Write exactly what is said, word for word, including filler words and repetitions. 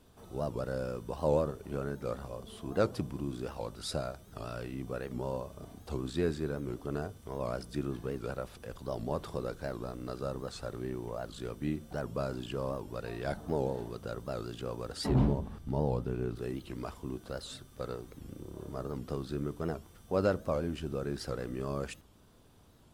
و برای بهار یعنی در صورت بروز حادثه ای برای ما توضیح زیره میکنه و از دیروز به این طرف اقدامات خود کردن نظر به سروی و ارزیابی در بعض جا برای یک ماه و در بعض جا برای سه ماه مواد غذایی که مخلوط است برای مردم توضیح میکنه و در پالیوش داره سر میاشت